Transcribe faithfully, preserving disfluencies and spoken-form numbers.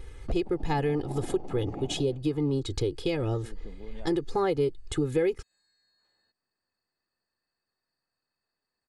paper pattern of the footprint which he had given me to take care of, and applied it to a very